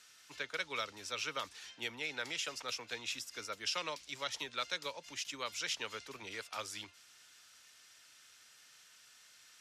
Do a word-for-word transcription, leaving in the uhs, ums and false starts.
regularnie zażywa. Niemniej na miesiąc naszą tenisistkę zawieszono i właśnie dlatego opuściła wrześniowe turnieje w Azji.